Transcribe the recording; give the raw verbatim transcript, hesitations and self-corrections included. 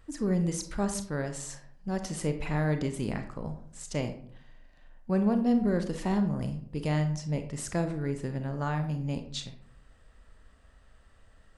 As we're in this prosperous, not to say paradisiacal, state, when one member of the family began to make discoveries of an alarming nature,